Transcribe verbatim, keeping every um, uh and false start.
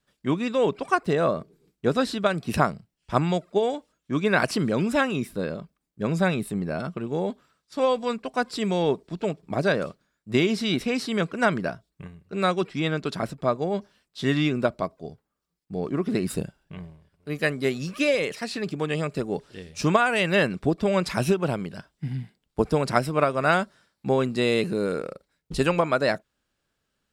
여기도 똑같아요. 여섯 시 반 기상, 밥 먹고 여기는 아침 명상이 있어요. 명상이 있습니다. 그리고 수업은 똑같이 뭐 보통 맞아요. 네 시, 세 시면 끝납니다. 음. 끝나고 뒤에는 또 자습하고 질의응답 받고 뭐 이렇게 돼 있어요. 음. 그러니까 이제 이게 사실은 기본적 형태고 예. 주말에는 보통은 자습을 합니다. 음. 보통은 자습을 하거나 뭐 이제 그 재정반마다 약